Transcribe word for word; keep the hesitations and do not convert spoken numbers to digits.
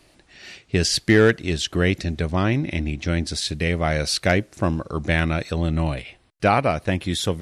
His spirit is great and divine, and he joins us today via Skype from Urbana, Illinois. Dada, thank you so